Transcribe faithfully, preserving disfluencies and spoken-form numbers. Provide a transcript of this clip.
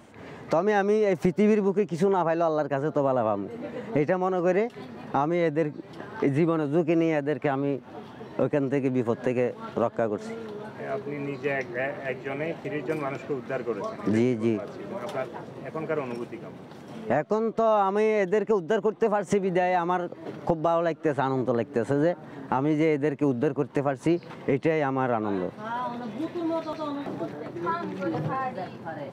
তবে আমি এই পৃথিবীর বুকে কিছু না পাইলেও আল্লাহর কাছে তো ভালো পাবো, এটা মনে করে আমি এদের জীবনে ঝুঁকি নিয়ে এদেরকে আমি ওইখান থেকে বিপদ থেকে রক্ষা করছি। আপনি নিজে একজনে তিরিশ জন মানুষকে উদ্ধার করেছেন। জি জি। আপনার এখনকার অনুভূতি কেমন? এখন তো আমি এদেরকে উদ্ধার করতে পারছি বিদায় আমার খুব ভালো লাগতেছে, আনন্দ লাগতেছে যে আমি যে এদেরকে উদ্ধার করতে পারছি, এটাই আমার আনন্দ।